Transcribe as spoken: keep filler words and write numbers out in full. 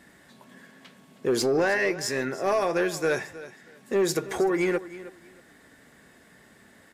There's legs, and oh, there's the there's the poor unicorn.